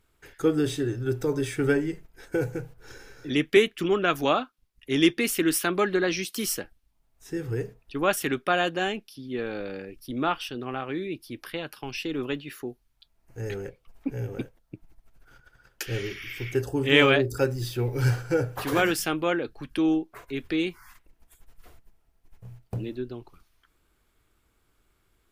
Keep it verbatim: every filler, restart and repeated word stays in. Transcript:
Comme chez les- le temps des chevaliers. L'épée, tout le monde la voit, et l'épée, c'est le symbole de la justice. C'est vrai. Tu vois, c'est le paladin qui, euh, qui marche dans la rue et qui est prêt à trancher le vrai du faux. Eh ouais. Eh ouais. Eh oui. Il faut peut-être Et revenir à nos ouais, traditions. tu vois le symbole couteau, épée, on est dedans, quoi.